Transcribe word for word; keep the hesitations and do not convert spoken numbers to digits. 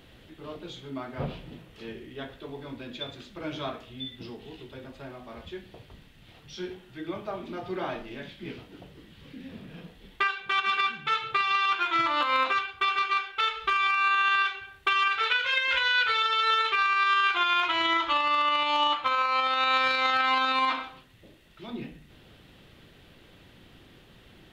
która też wymaga, jak to mówią dęciacy, sprężarki w brzuchu, tutaj na całym aparacie. Czy wyglądam naturalnie, jak śpiewam? No nie.